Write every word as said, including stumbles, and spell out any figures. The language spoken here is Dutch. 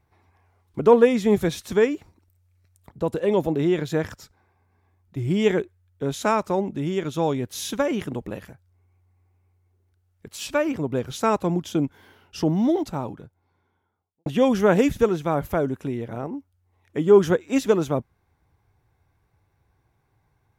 Maar dan lezen we in vers twee dat de engel van de Heere zegt, de Heere, uh, Satan, de Heere zal je het zwijgen opleggen. Het zwijgen opleggen. Satan moet zijn, zijn mond houden. Want Jozua heeft weliswaar vuile kleren aan. En Jozua is weliswaar